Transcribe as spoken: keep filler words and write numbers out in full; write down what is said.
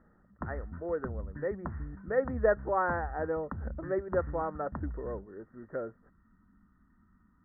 I am more than willing. Maybe, maybe that's why I don't. Maybe that's why I'm not super over. It's because